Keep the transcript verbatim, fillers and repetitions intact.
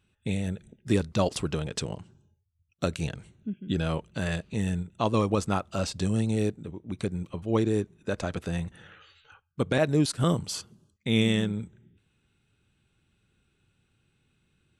and the adults were doing it to them again. Mm-hmm. You know, uh, and although it was not us doing it, we couldn't avoid it, that type of thing. But bad news comes, and